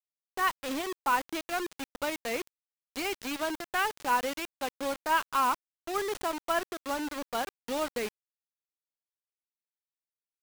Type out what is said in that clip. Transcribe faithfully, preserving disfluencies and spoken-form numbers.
एहन पाठ्यक्रम सिखबैत अछि जे जीवंतता, शारीरिक कठोरता आ पूर्ण संपर्क द्वंद्व पर जोर दैत